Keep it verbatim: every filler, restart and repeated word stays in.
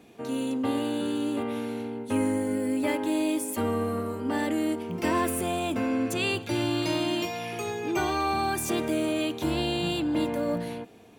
君夕焼け染まる河川敷のして君と